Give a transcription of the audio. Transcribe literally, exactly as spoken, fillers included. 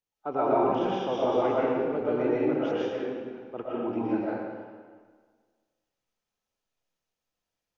A dalt, doncs, sols el l'aire completament per fresca, per comoditat.